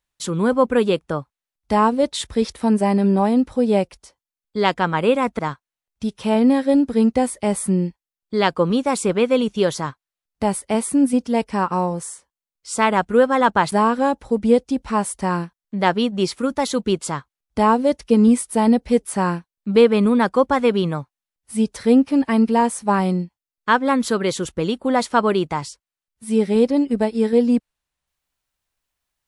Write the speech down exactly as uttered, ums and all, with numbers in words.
Su nuevo proyecto. David spricht von seinem neuen Projekt. La camarera tra. Die Kellnerin bringt das Essen. La comida se ve deliciosa. Das Essen sieht lecker aus. Sara prueba la pasta. Sarah probiert die Pasta. David disfruta su pizza. David genießt seine Pizza. Beben una copa de vino. Sie trinken ein Glas Wein. Hablan sobre sus películas favoritas. Sie reden über ihre Lieblings